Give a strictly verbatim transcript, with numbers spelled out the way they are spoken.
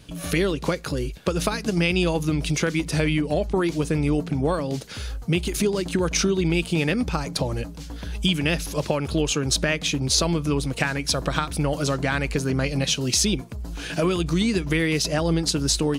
fairly quickly, but the fact that many of them contribute to how you operate within the open world make it feel like you are truly making an impact on it, even if, upon closer inspection, some of those mechanics are perhaps not as organic as they might initially seem. I will agree that various elements of the story